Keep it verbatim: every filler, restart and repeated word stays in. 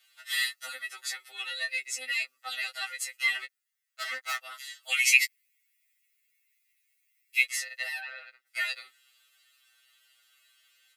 Toimituksen puolelle, niin siinä ei paljon tarvitse käydä. Oli siis käyty